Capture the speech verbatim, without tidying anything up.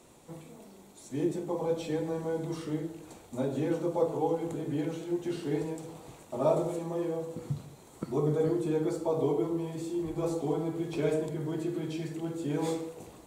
В свете помраченной моей души, надежда, покрове, прибежище, утешение, радование мое. Благодарю Тебя, Господобил мне, и недостойный причастник и быть и пречистого тела,